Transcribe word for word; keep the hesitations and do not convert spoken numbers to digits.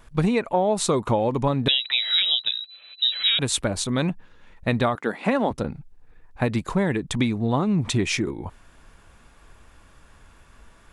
but he had also called upon Doctor Hamilton, a specimen, and Doctor Hamilton had declared it to be lung tissue.